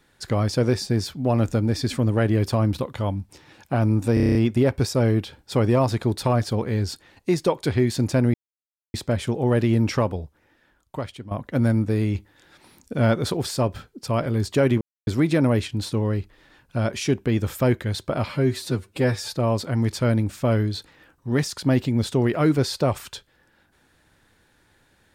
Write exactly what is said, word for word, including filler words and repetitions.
Sky. So this is one of them. This is from the radio times dot com. And the, the episode, sorry, the article title is, Is Doctor Who Centenary Special Already in Trouble? Question mark. And then the uh, the sort of subtitle is, Jodie Whittaker's regeneration story uh, should be the focus, but a host of guest stars and returning foes risks making the story overstuffed.